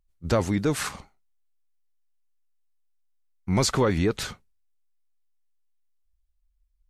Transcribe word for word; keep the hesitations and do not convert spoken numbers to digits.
Давыдов, Москвовед,